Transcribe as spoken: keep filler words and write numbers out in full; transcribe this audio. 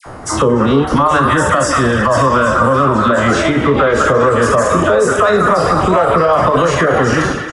Spełni. Mamy dwie stacje bazowe rowerów dla dzieci. Tutaj jest Chorzowie. To jest ta infrastruktura, która podnosi jakoś